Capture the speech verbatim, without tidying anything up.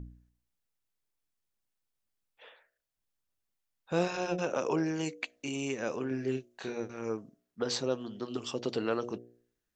آه، اقول لك ايه اقول لك آه، مثلا من ضمن الخطط اللي انا كنت